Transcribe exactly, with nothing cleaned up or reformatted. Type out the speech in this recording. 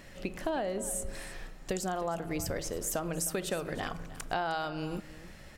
because there's not a lot of resources. So I'm going to switch over now. Um,